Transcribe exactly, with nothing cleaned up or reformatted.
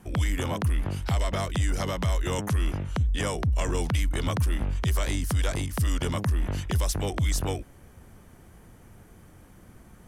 weed in my crew. How about you, how about your crew? Yo, I roll deep in my crew. If I eat food, I eat food in my crew. If I smoke, we smoke.